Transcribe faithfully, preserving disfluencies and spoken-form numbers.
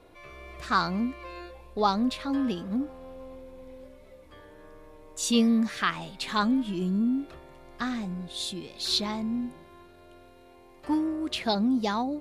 唐·王昌龄。青海长云暗雪山，孤城遥